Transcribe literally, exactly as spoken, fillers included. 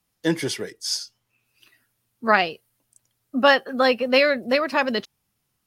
interest rates. Right. But like they were they were talking the